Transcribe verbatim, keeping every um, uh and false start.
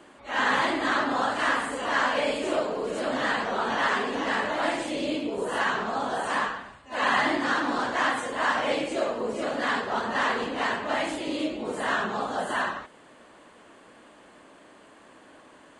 感恩南无大慈大悲救苦救难广大灵感观世音菩萨摩诃萨。感恩南无大慈大悲救苦救难广大灵感观世音菩萨摩诃萨。